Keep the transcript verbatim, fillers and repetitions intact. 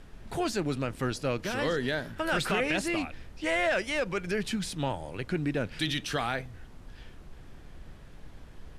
Of course it was my first thought, guys. Sure, yeah. I'm not first crazy. Thought, best thought. Yeah, yeah, but they're too small. It couldn't be done. Did you try?